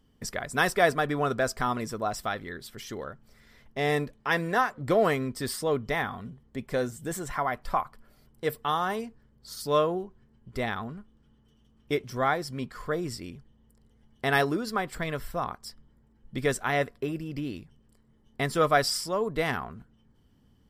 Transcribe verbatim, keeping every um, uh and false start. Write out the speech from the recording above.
Nice Guys. Nice Guys might be one of the best comedies of the last five years for sure. And I'm not going to slow down because this is how I talk. If I slow down, it drives me crazy and I lose my train of thought because I have A D D. And so if I slow down,